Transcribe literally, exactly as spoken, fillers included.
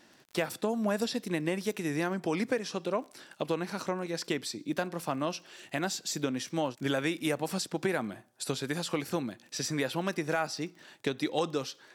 Και αυτό μου έδωσε την ενέργεια και τη δύναμη πολύ περισσότερο από το να είχα χρόνο για σκέψη. Ήταν προφανώς ένας συντονισμός. Δηλαδή η απόφαση που πήραμε στο σε τι θα ασχοληθούμε, σε συνδυασμό με τη δράση και ότι όντως